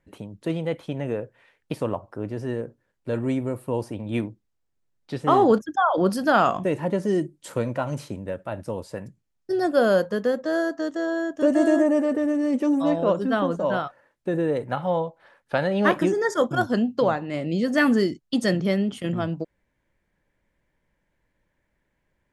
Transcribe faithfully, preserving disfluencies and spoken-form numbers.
听最近在听那个一首老歌，就是 The River Flows in You， 就是哦，我知道，我知道，对，它就是纯钢琴的伴奏声，是那个哒哒哒哒哒对对对对对对对对对，就是这首，哦，我知道，我知道，对对对，然后反正因为啊，可是那首歌很短呢，嗯，你就这样子一整天循环播。